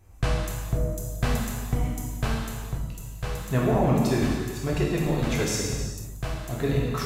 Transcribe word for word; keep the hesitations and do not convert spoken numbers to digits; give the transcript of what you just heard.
Now what I want to do is make it a bit more interesting. I'm going to